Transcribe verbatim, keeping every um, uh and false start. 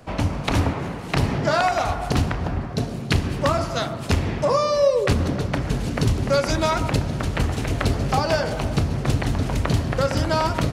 Ela! Basta! Uh! Tazina! Ale! Tazina!